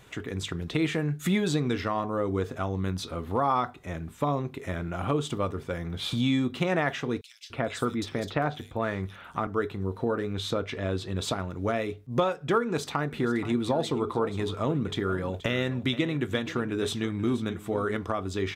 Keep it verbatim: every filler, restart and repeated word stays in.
instrumentation, fusing the genre with elements of rock and funk and a host of other things. You can actually catch Herbie's fantastic playing on breaking recordings such as In a Silent Way. But during this time period, he was also recording his own material and beginning to venture into this new movement for improvisation